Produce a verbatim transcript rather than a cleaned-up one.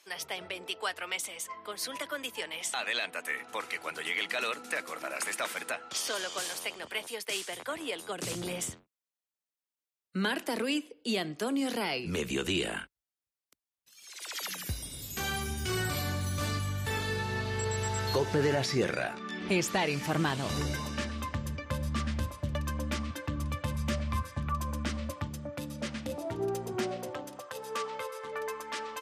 Hasta en veinticuatro meses. Consulta condiciones. Adelántate, porque cuando llegue el calor te acordarás de esta oferta. Solo con los tecnoprecios de Hipercor y El Corte Inglés. Marta Ruiz y Antonio Ray. Mediodía. Cope de la Sierra. Estar informado.